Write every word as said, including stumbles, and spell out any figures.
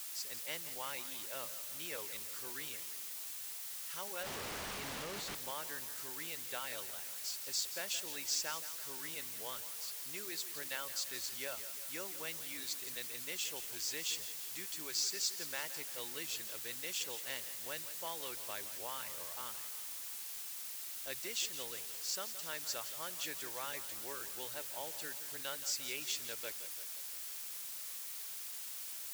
and Neo, Neo in Korean. However, in most modern Korean dialects, especially South Korean ones, Nu is pronounced as Yo, Yo when used in an initial position, due to a systematic elision of initial N when followed by Y or I. Additionally, sometimes a Hanja-derived word will have altered pronunciation of a